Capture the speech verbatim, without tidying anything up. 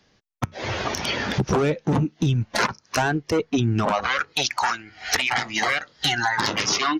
Fue un importante innovador y contribuidor en la evolución